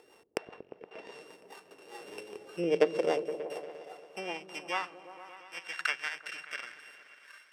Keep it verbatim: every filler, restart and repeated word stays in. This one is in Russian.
О, куда? Это сказал три.